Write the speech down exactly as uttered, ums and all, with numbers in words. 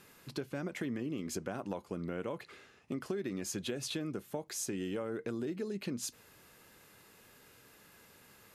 defamatory meanings about Lachlan Murdoch, including a suggestion the Fox C E O illegally conspired